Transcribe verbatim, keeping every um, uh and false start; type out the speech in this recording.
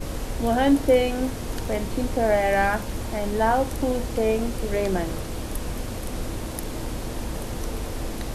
Mohan Singh, Quentin Pereira, and Lau Pu Seng Raymond.